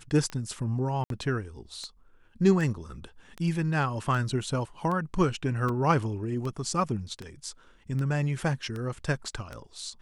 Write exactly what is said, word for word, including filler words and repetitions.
distance from raw materials. New England even now finds herself hard pushed in her rivalry with the southern states in the manufacture of textiles.